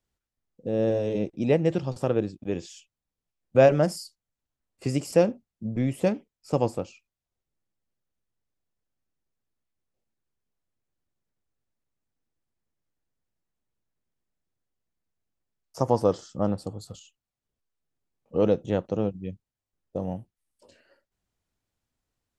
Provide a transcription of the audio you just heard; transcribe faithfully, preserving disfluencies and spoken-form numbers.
e, ile ne tür hasar verir, verir? Vermez. Fiziksel, büyüsel, saf hasar. Saf hasar. Aynen saf hasar. Öyle cevapları öyle diyor. Tamam.